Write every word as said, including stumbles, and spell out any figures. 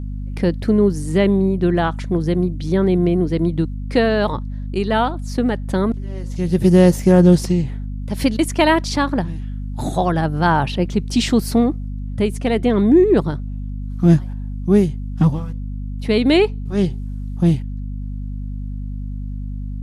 tous nos amis de l'Arche, nos amis bien-aimés, nos amis de cœur. Et là, ce matin... J'ai fait de l'escalade aussi. T'as fait de l'escalade, Charles ? Oui. Oh la vache, avec les petits chaussons, t'as escaladé un mur ? Ouais, oui. Tu as aimé ? Oui, oui.